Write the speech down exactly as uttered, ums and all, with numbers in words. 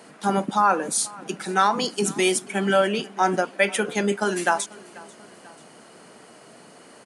Tamaulipas' economy is based primarily on the petrochemical industry.